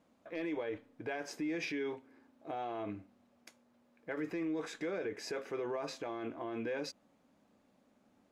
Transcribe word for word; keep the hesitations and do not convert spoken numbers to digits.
Anyway, that's the issue. Um, everything looks good except for the rust on, on this.